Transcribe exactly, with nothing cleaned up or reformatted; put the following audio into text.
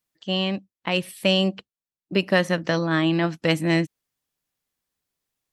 I think because of the line of business